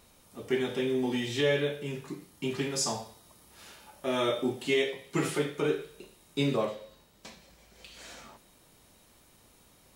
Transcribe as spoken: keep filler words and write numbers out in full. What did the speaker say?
A pena tem uma ligeira inclinação, uh, o que é perfeito para indoor.